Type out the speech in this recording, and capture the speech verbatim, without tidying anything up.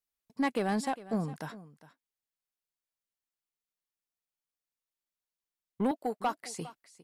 näkevänsä unta. Luku kaksi.